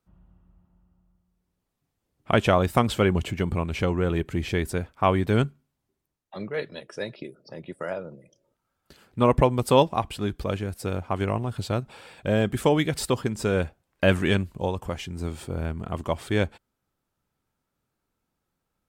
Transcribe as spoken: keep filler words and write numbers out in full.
Hi, Charlie. Thanks very much for jumping on the show. Really appreciate it. How are you doing? I'm great, Mick. Thank you. Thank you for having me. Not a problem at all. Absolute pleasure to have you on, like I said. Uh, before we get stuck into everything, all the questions I've, um, I've got for you,